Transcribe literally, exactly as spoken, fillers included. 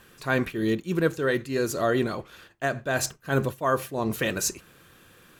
time period, even if their ideas are, you know, at best kind of a far-flung fantasy.